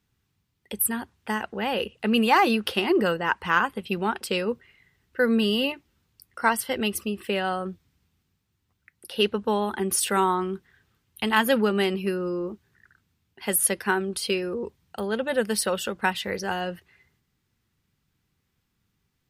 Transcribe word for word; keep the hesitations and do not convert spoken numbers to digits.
it's not that way. I mean, yeah, you can go that path if you want to. For me, CrossFit makes me feel capable and strong. And as a woman who has succumbed to a little bit of the social pressures of